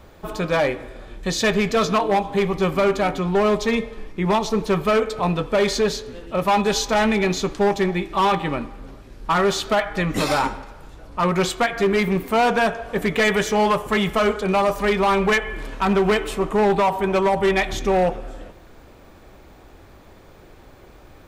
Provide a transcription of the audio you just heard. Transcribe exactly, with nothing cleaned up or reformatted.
today has said he does not want people to vote out of loyalty. He wants them to vote on the basis of understanding and supporting the argument. I respect him for that. I would respect him even further if he gave us all a free vote, another three-line whip, and the whips were called off in the lobby next door